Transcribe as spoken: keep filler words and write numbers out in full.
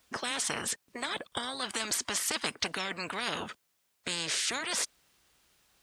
classes, not all of them specific to Garden Grove. Be sure to